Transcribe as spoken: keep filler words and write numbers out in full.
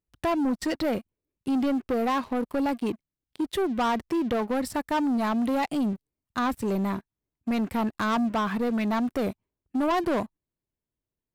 ᱦᱟᱯᱛᱟ ᱢᱩᱪᱟᱹᱫ ᱨᱮ ᱤᱧᱨᱮᱱ ᱯᱮᱲᱟ ᱦᱚᱲ ᱠᱚ ᱞᱟᱹᱜᱤᱫ ᱠᱤᱪᱷᱩ ᱵᱟᱹᱲᱛᱤ ᱰᱚᱜᱚᱨ ᱥᱟᱠᱟᱢ ᱧᱟᱢ ᱨᱮᱭᱟᱜ ᱤᱧ ᱟᱸᱥ ᱞᱮᱱᱟ, ᱢᱮᱱᱠᱷᱟᱱ ᱟᱢ ᱵᱟᱦᱨᱮ ᱢᱮᱱᱟᱢᱛᱮ ᱱᱚᱶᱟ ᱫᱚ